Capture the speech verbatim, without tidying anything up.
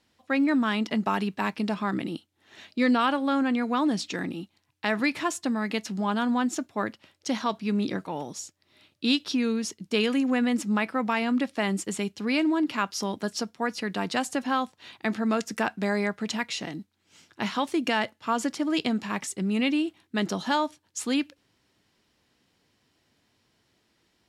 Bring your mind and body back into harmony. You're not alone on your wellness journey. Every customer gets one-on-one support to help you meet your goals. E Q's Daily Women's Microbiome Defense is a three in one capsule that supports your digestive health and promotes gut barrier protection. A healthy gut positively impacts immunity, mental health, sleep,